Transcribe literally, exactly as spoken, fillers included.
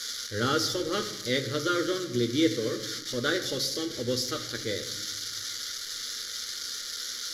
ৰাজসভাত এক হাজাৰজন গ্লেডিয়েটৰ সদায় সষ্টম অৱস্থাত থাকে।